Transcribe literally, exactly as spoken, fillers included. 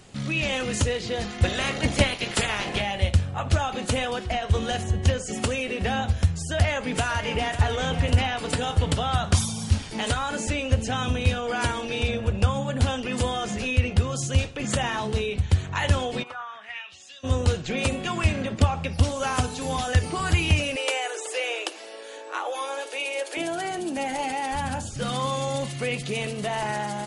We ain't recession, but let me take a crack at it. I'll probably tell whatever left until to split it up. So everybody that I love can have a couple bucks. And on a single tummy around me, with no one hungry was eating good, sleeping soundly. I know we all have similar dream. Go in your pocket, pull out your wallet, put it in the air and sing. I wanna be a billionaire, so freaking bad.